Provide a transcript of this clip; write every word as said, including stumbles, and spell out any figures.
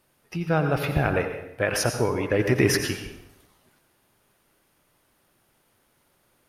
Attiva alla finale, persa poi dai tedeschi.